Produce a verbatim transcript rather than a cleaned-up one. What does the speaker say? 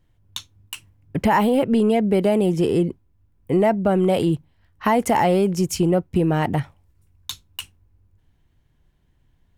To a heɓi nyebbe daneje e nebbam na'i hayta a yejjiti noppi maɗa.